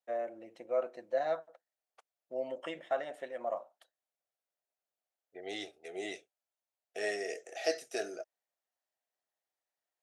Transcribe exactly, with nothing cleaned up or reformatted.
لتجارة الذهب، ومقيم حاليا في الإمارات. جميل جميل. آه، حتة ال...